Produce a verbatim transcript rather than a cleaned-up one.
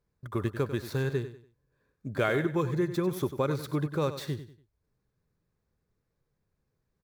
ଗୁଡ଼ିକ ବିଷୟରେ ଗାଇଡ୍ ବହିରେ ଯେଉଁ ସୁପାରିଶଗୁଡ଼ିକ ଅଛି